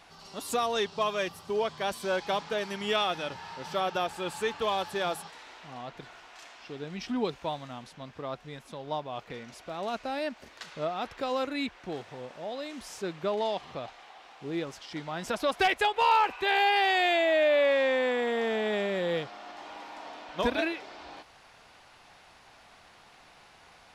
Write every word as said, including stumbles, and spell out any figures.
Nu, Salī paveic to, kas kapteinim jādara šādās situācijās. Ātri. Šodien viņš ļoti pamanāms, manuprāt, viens no labākajiem spēlētājiem. Atkal ar ripu. Olimps Galoha. Lieliski šī maiņas sasos teica un vārti! Nu, Tri...